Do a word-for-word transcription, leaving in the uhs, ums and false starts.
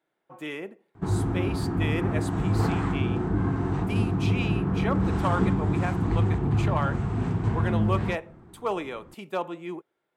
did, space did, S P C D. D G jumped the target, but we have to look at the chart. We're going to look at Twilio, T W